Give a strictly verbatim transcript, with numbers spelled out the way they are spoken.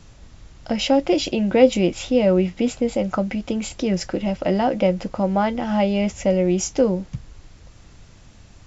a shortage in graduates here with business and computing skills could have allowed them to command higher salaries too